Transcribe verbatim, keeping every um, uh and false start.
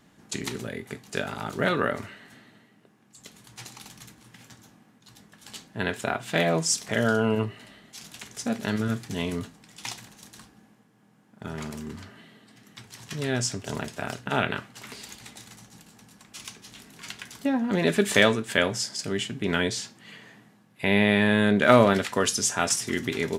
to like the railroad. And if that fails, pair set mf name. Um, yeah, something like that. I don't know. Yeah, I mean, if it fails, it fails. So we should be nice. And, oh, and of course this has to be able